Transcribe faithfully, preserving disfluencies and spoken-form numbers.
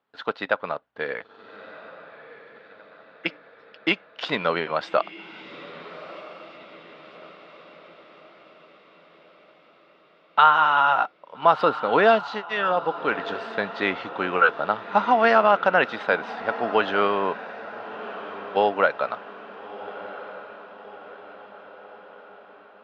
あちこち痛くなってい一気に伸びました。ああ、まあそうですね。親父は僕よりじゅっセンチ低いぐらいかな。母親はかなり小さいです。ひゃくごじゅうごぐらいかな。